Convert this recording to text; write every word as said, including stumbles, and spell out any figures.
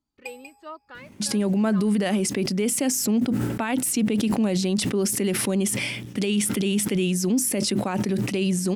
Se tem alguma dúvida a respeito desse assunto, participe aqui com a gente pelos telefones três três três um, sete quatro três um